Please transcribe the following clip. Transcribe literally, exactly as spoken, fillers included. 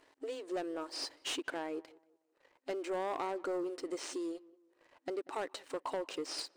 "Leave Lemnos," she cried, "and draw our go into the sea, and depart for Colchis.